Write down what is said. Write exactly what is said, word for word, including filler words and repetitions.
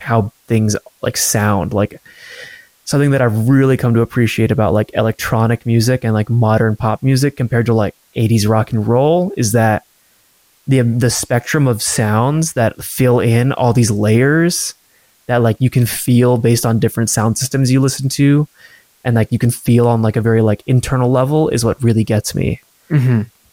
how things like sound. Like something that I've really come to appreciate about like electronic music and like modern pop music compared to like eighties rock and roll is that the the spectrum of sounds that fill in all these layers that like you can feel based on different sound systems you listen to, and like you can feel on like a very like internal level is what really gets me. Mm-hmm.